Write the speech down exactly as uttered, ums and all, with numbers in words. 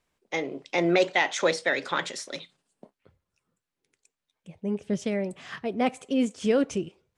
and, and make that choice very consciously. Yeah, thanks for sharing. All right, next is Jyoti.